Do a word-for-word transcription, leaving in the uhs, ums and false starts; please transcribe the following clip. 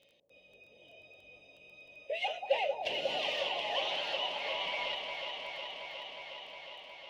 Beyonce!